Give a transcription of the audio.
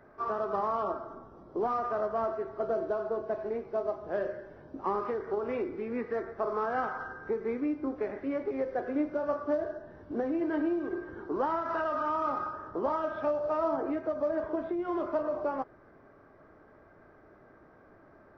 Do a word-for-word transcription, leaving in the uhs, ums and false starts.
करबा, वाह करबा किस कदर दर्द और तकलीफ का वक्त है। आंखें खोली, बीवी से फरमाया कि बीवी तू कहती है कि ये तकलीफ का वक्त है? नहीं नहीं, वाह करबा, वाह शौका, ये तो बड़े खुशियों में फर्क का